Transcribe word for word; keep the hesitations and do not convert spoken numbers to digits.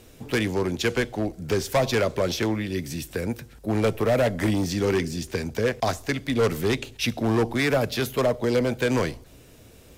Doctorii vor începe cu desfacerea planșeului existent, cu înlăturarea grinzilor existente, a stâlpilor vechi și cu înlocuirea acestora cu elemente noi.